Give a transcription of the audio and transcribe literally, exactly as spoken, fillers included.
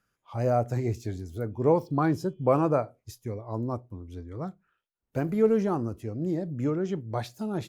hayata geçireceğiz. Mesela growth mindset bana da istiyorlar. Anlat bunu bize diyorlar. Ben biyoloji anlatıyorum. Niye? Biyoloji baştan aşağı